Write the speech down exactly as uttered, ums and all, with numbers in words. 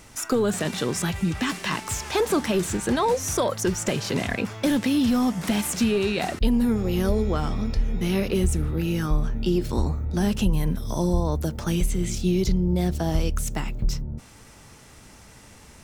School essentials like new backpacks, pencil cases, and all sorts of stationery. It'll be your best year yet. In the real world, there is real evil lurking in all the places you'd never expect.